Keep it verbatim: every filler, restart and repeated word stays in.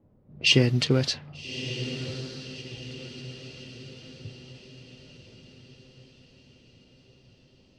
shared into it.